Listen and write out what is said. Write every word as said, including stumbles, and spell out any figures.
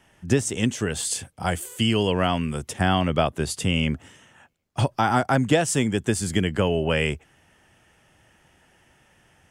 disinterest I feel around the town about this team. I, I'm guessing that this is going to go away